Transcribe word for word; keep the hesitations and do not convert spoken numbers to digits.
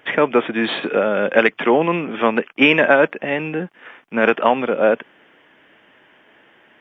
schelp, dat ze dus uh, elektronen van de ene uiteinde naar het andere uiteinde